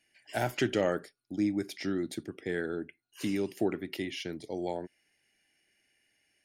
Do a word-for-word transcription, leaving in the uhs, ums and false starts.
After dark, Lee withdrew to prepared field fortifications along